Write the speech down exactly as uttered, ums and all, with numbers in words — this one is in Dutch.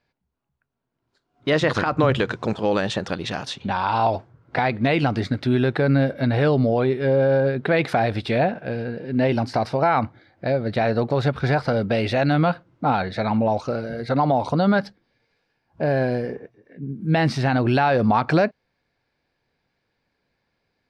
Jij zegt gaat nooit lukken, controle en centralisatie. Nou, kijk, Nederland is natuurlijk een, een heel mooi uh, kweekvijvertje. Hè? Uh, Nederland staat vooraan. Hè? Wat jij het ook wel eens hebt gezegd, uh, B S N-nummer. Nou, die zijn allemaal al, ge, zijn allemaal al genummerd. Uh, mensen zijn ook lui en makkelijk.